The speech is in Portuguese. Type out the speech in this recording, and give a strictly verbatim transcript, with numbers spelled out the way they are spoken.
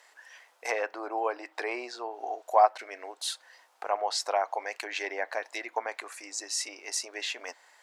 é, durou ali três ou quatro minutos para mostrar como é que eu gerei a carteira e como é que eu fiz esse, esse investimento.